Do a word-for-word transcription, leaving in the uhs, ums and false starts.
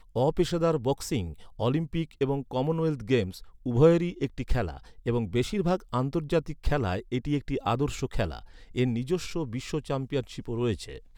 অপেশাদার boxing Olympic এবং Commonwealth games উভয়েরই একটি খেলা এবং বেশিরভাগ আন্তর্জাতিক খেলায় এটি একটি আদর্শ খেলা। এর নিজস্ব বিশ্ব চ্যাম্পিয়নশিপও রয়েছে।